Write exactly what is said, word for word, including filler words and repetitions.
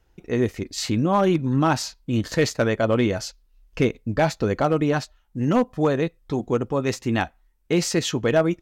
Es decir, si no hay más ingesta de calorías que gasto de calorías, no puede tu cuerpo destinar ese superávit